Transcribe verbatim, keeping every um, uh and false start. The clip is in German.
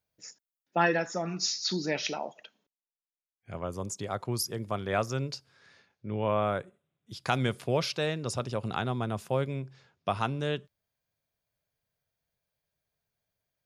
weil das sonst zu sehr schlaucht. Ja, weil sonst die Akkus irgendwann leer sind. Nur ich kann mir vorstellen, das hatte ich auch in einer meiner Folgen behandelt,